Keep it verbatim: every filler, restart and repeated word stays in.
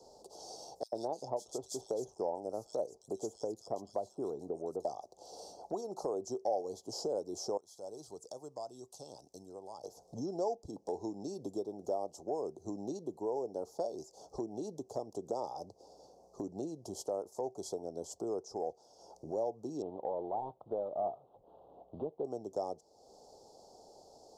And that helps us to stay strong in our faith, because faith comes by hearing the Word of God. We encourage you always to share these short studies with everybody you can in your life. You know people who need to get into God's Word, who need to grow in their faith, who need to come to God, who need to start focusing on their spiritual well-being or lack thereof. Get them into God's